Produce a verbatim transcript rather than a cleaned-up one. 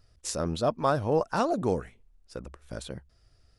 "Sums up my whole allegory," said the professor.